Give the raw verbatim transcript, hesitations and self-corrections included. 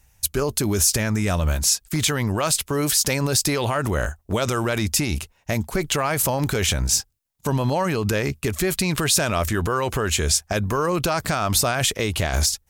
It's built to withstand the elements, featuring rust-proof stainless steel hardware, weather-ready teak, and quick-dry foam cushions. For Memorial Day, get fifteen percent off your Burrow purchase at burrow dot com slash acast